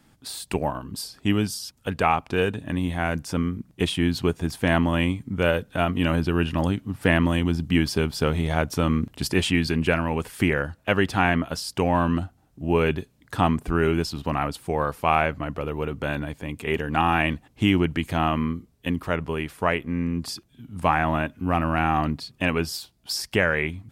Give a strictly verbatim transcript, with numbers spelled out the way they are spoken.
storms. He was adopted, and he had some issues with his family that, um, you know, his original family was abusive. So he had some just issues in general with fear. Every time a storm would come through, this was when I was four or five, my brother would have been, I think, eight or nine, he would become incredibly frightened, violent, run around, and it was scary.